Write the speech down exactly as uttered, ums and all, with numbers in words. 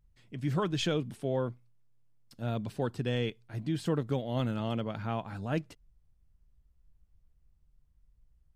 If you've heard the shows before, uh, before today, I do sort of go on and on about how I liked